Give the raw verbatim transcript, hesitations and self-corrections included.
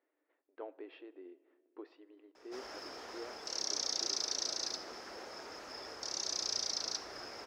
d'empêcher des possibilités avec